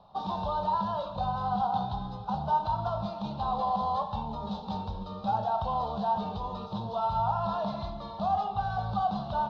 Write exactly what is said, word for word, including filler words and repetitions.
Kada po dari busuai, kau mas pabutan